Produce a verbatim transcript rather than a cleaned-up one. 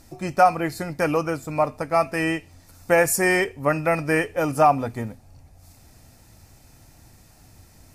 ਕੀਤਾ ਅਮਰੀਕ ਸਿੰਘ ਢਿੱਲੋਂ ਦੇ ਸਮਰਥਕਾਂ ਤੇ ਪੈਸੇ ਵੰਡਣ ਦੇ ਇਲਜ਼ਾਮ ਲੱਗੇ ਨੇ।